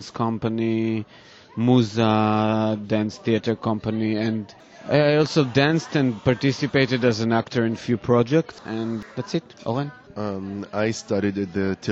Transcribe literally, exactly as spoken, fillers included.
company, Musa Dance Theater Company, and I also danced and participated as an actor in few projects, and that's it. Oren? Um, I studied at the